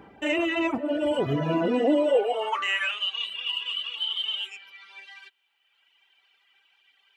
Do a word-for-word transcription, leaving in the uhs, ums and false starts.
无